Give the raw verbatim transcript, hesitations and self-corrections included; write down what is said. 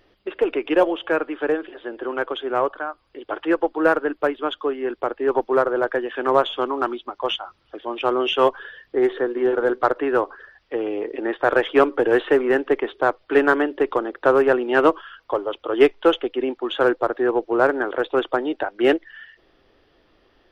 Es que el que quiera buscar diferencias entre una cosa y la otra, el Partido Popular del País Vasco y el Partido Popular de la calle Génova son una misma cosa. Alfonso Alonso es el líder del partido eh, en esta región, pero es evidente que está plenamente conectado y alineado con los proyectos que quiere impulsar el Partido Popular en el resto de España y también